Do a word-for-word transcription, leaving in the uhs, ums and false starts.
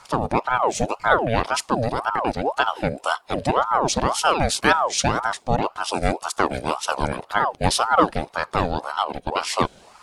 Tudo ajuda a minha respondida de maneira inteligente en todas las redes sociales usadas por el presidente estadounidense Donald Trump y esa arrogante teoría de la regulación.